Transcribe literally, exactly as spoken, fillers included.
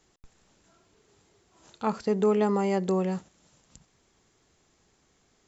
ах ты доля моя доля